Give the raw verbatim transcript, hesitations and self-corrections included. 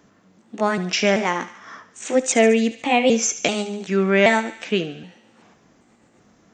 Bonjela, Furtere Paris and Urea Cream.